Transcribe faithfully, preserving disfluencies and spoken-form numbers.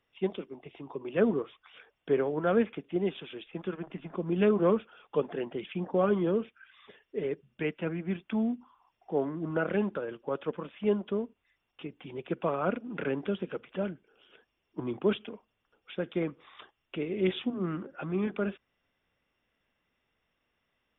seiscientos veinticinco mil euros. Pero una vez que tienes esos seiscientos veinticinco mil euros, con treinta y cinco años, eh, vete a vivir tú con una renta del cuatro por ciento que tiene que pagar rentas de capital, un impuesto. O sea que, que es un... A mí me parece